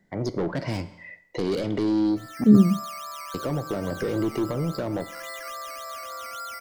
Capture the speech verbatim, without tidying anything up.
hãng dịch vụ khách hàng. Thì em đi ừ. thì có một lần là tụi em đi tư vấn cho một